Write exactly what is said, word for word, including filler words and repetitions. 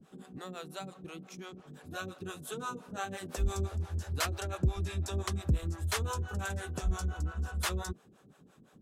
Ну а завтра чё? Завтра всё пройдёт. Завтра будет новый день, всё пройдёт.